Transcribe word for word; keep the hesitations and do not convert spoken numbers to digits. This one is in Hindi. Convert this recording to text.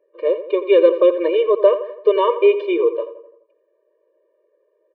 है, क्योंकि अगर फर्क नहीं होता तो नाम एक ही होता।